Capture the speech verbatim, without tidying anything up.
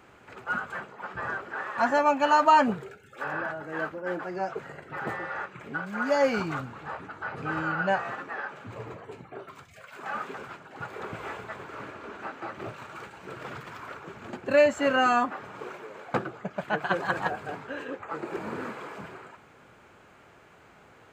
Asa bang kalaban? Wala, kaya ko kayong taga. Yay! Ina. Tresira.